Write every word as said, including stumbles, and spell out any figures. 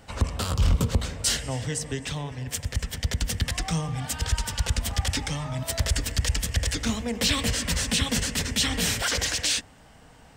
No, he's be coming, coming, coming, coming, jump, jump, jump.